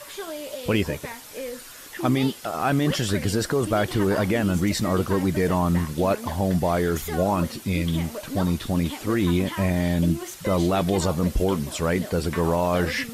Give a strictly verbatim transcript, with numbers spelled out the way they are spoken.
Actually, what do you think? Is I mean, I'm interested because this goes back to, again, a recent article that we did on what home buyers want in twenty twenty-three and the levels of importance, right? Does a garage